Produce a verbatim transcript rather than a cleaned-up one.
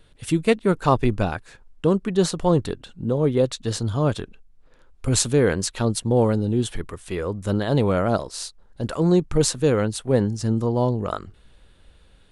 If you get your copy back, don't be disappointed, nor yet disheartened. Perseverance counts more in the newspaper field than anywhere else, and only perseverance wins in the long run.